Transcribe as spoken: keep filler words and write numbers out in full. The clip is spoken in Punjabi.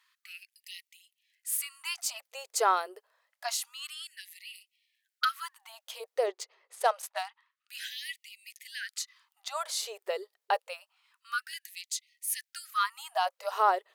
ਤੇ ਅਗਾਦੀ, ਸਿੰਧੀ ਚੇਤੀ ਚਾਂਦ, ਕਸ਼ਮੀਰੀ ਨਵਰੇ, ਅਵਧ ਦੇ ਖੇਤਰ ਚ ਸਮਤਰ, ਬਿਹਾਰ ਦੇ ਮਿਥਿਲਾ ਚ ਜੁੜ ਸ਼ੀਤਲ ਅਤੇ ਮਗਧ ਵਿੱਚ ਸਤੂਵਾਨੀ ਦਾ ਤਿਉਹਾਰ